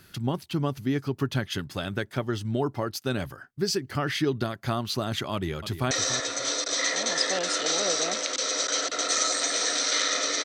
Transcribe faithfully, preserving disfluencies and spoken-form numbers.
month-to-month vehicle protection plan that covers more parts than ever. Visit carshield.com slash audio to find...